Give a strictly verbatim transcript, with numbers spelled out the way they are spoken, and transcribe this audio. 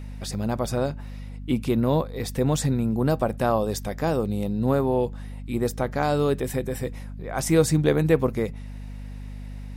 la semana pasada y que no estemos en ningún apartado destacado, ni en nuevo y destacado, etc, etcétera. Ha sido simplemente porque